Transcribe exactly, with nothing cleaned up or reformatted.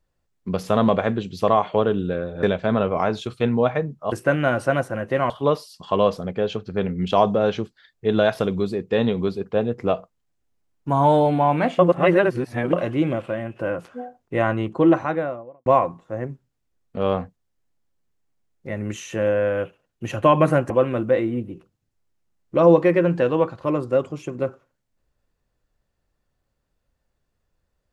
بس انا ما بحبش بصراحه حوار ال فاهم، انا ببقى عايز اشوف فيلم واحد تستنى سنة سنتين ع- اخلص خلاص، انا كده شفت فيلم، مش هقعد بقى اشوف ايه اللي هيحصل الجزء التاني والجزء التالت، لا. ما هو ما هو ماشي، هو حاجة قديمة فانت، يعني كل حاجة ورا بعض فاهم. اه. يعني مش مش هتقعد مثلا قبل ما الباقي يجي. لا هو كده كده انت يا دوبك هتخلص ده وتخش في ده.